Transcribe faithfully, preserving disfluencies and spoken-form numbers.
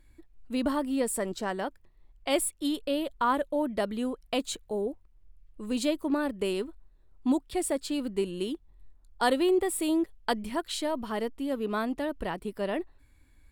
विभागीय संचालक एसईएआरओडब्ल्यूएचओ विजयकुमार देव, मुख्य सचिव दिल्ली, अरविंद सिंग अध्यक्ष भारतीय विमानतळ प्राधिकरण